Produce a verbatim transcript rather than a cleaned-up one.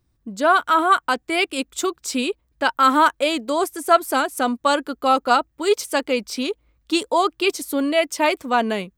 जँ अहाँ एतेक इच्छुक छी तँ अहाँ एहि दोस्तसभसँ सम्पर्क कऽ कऽ पूछि सकैत छी कि ओ किछु सुनने छथि वा नहि।